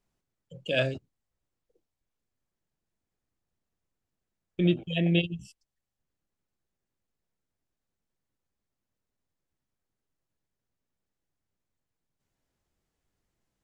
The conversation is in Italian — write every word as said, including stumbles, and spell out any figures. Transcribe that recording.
Ok. Quindi tennis.